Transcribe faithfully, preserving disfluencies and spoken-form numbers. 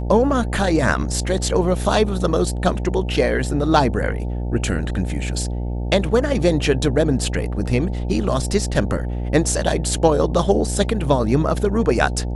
Omar Khayyam stretched over five of the most comfortable chairs in the library, returned Confucius. And when I ventured to remonstrate with him, he lost his temper and said I'd spoiled the whole second volume of the Rubaiyat.